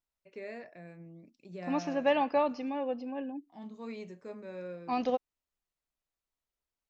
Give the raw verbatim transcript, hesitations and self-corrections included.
que, euh, il y Comment ça a s'appelle encore? Dis-moi, redis-moi le nom. Android comme, euh, Android.